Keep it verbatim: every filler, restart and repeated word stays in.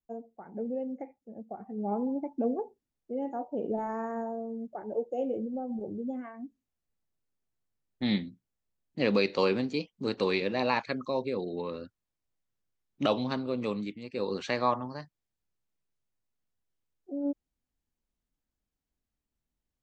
ờ, quán đông lên cách quán thành ngon cách đúng á, cho nên tao thấy là quán là ok nếu như mà muốn đi nhà hàng. Ừ. Thế là buổi tối vẫn chứ buổi tối ở Đà Lạt hắn có kiểu ờ, đông hắn có nhộn nhịp như kiểu ở Sài Gòn không ta? Ừ,